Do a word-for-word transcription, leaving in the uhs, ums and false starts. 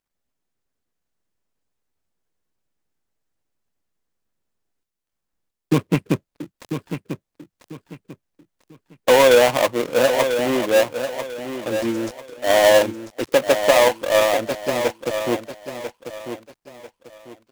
Oh ja, aber äh, absolut, ja. Und dieses, ähm, ich glaube, das war auch äh, ein bisschen das, das, das, das, das